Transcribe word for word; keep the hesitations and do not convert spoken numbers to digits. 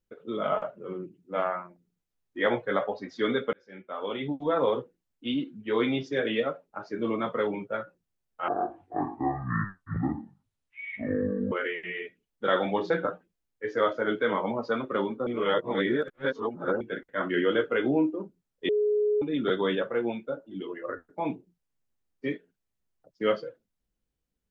la, la, digamos que la posición de presentador y jugador, y yo iniciaría haciéndole una pregunta a, sobre Dragon Ball Z. Ese va a ser el tema. Vamos a hacernos preguntas y luego con ella un intercambio. Yo le pregunto ella responde, y luego ella pregunta y luego yo respondo. ¿Sí? Así va a ser.